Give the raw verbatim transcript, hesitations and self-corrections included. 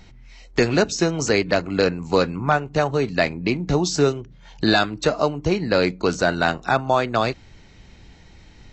Từng lớp sương dày đặc lởn vởn mang theo hơi lạnh đến thấu xương, làm cho ông thấy lời của già làng Amoy nói